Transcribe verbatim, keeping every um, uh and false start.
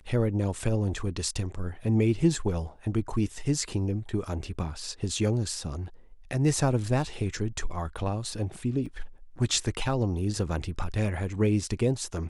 Herod now fell into a distemper, and made his will, and bequeathed his kingdom to Antipas, his youngest son, and this out of that hatred to Archelaus and Philip, which the calumnies of Antipater had raised against them,